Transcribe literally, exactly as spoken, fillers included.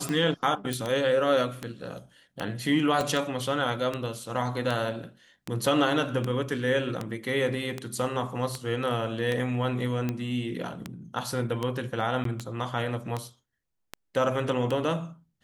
تصنيع الحربي صحيح، ايه رأيك في ال... يعني في الواحد شاف مصانع جامدة الصراحة كده. بنصنع هنا الدبابات اللي هي الأمريكية دي، بتتصنع في مصر هنا، اللي هي ام واحد اي واحد دي، يعني من أحسن الدبابات اللي في العالم بنصنعها هنا في مصر. تعرف انت الموضوع ده؟